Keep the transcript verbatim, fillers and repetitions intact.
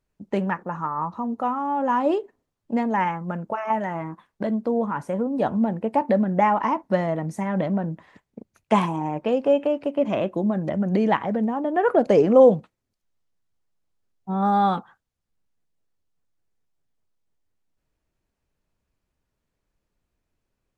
tiền mặt là họ không có lấy, nên là mình qua là bên tour họ sẽ hướng dẫn mình cái cách để mình download app về làm sao để mình cà cái cái cái cái cái thẻ của mình để mình đi lại bên đó, nên nó rất là tiện luôn. Ờ,